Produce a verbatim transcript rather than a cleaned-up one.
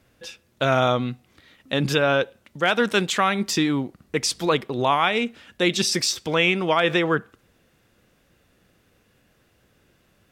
Um, and uh, rather than trying to expl- like lie, they just explain why they were